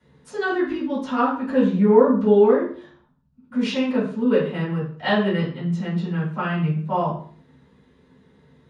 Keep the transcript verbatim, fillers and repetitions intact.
Listen other people talk because you're bored? Grushenka flew at him with evident intention of finding fault.